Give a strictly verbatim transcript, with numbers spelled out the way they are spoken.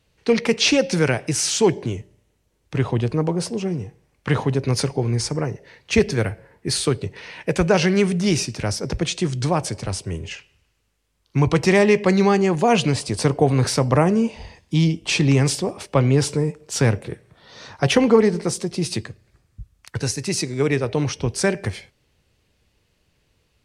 Только четверо из сотни приходят на богослужение, приходят на церковные собрания. Четверо из сотни. Это даже не в десять раз, это почти в двадцать раз меньше. Мы потеряли понимание важности церковных собраний и членства в поместной церкви. О чем говорит эта статистика? Эта статистика говорит о том, что церковь